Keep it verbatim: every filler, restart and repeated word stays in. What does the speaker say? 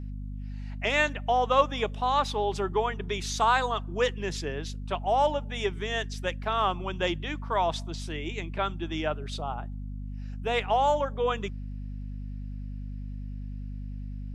And although the apostles are going to be silent witnesses to all of the events that come when they do cross the sea and come to the other side, they all are going to